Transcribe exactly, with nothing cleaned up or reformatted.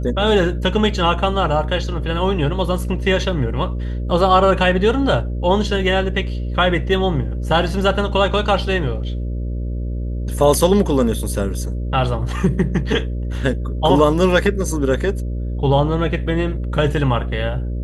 Ben öyle takılmak için Hakanlarla, arkadaşlarımla falan oynuyorum. O zaman sıkıntı yaşamıyorum. O zaman ara ara kaybediyorum da. Onun dışında genelde pek kaybettiğim olmuyor. Servisimi zaten kolay kolay karşılayamıyorlar. Falsolu mu kullanıyorsun servisi? Her zaman. Kullandığın raket nasıl bir raket? Kullandığım raket benim kaliteli marka ya.